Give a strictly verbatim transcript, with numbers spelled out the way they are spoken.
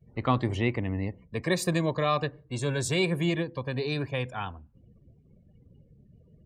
Ik kan het u verzekeren, meneer. De Christendemocraten die zullen zegevieren tot in de eeuwigheid. Amen.